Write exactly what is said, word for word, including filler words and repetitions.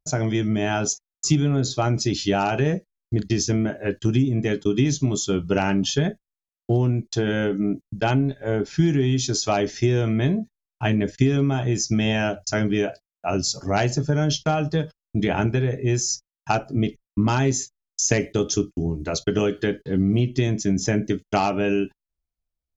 sagen wir, mehr als siebenundzwanzig Jahre mit diesem äh, in der Tourismusbranche. Und ähm, dann äh, führe ich zwei Firmen. Eine Firma ist mehr, sagen wir, als Reiseveranstalter und die andere ist, hat mit Mais-Sektor zu tun. Das bedeutet äh, Meetings, Incentive Travel,